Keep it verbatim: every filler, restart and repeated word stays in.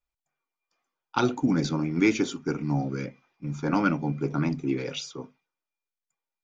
Alcune sono invece supernove, un fenomeno completamente diverso.